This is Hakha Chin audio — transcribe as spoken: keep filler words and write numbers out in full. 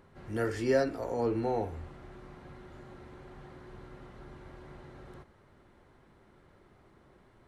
Na rian a awl maw?